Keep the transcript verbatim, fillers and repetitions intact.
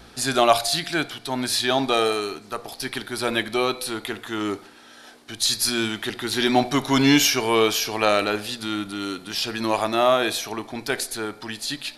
disais dans l'article, tout en essayant d'apporter quelques anecdotes, quelques, petites, quelques éléments peu connus sur, sur la, la vie de, de, de Shabino Arana et sur le contexte politique